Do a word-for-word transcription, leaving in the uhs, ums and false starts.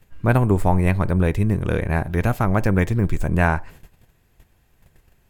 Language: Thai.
ไม่ต้องดูฟ้องแย้งของจำเลยที่หนึ่งเลยนะหรือถ้าฟังว่าจำเลยที่หนึ่งผิดสัญญา